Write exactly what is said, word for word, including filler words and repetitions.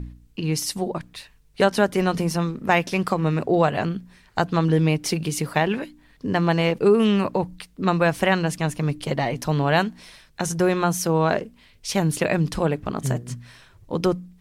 är ju svårt. Jag tror att det är någonting som verkligen kommer med åren. Att man blir mer trygg i sig själv. När man är ung och man börjar förändras ganska mycket där i tonåren. Alltså då är man så känslig och ömtålig på något mm. sätt. Och då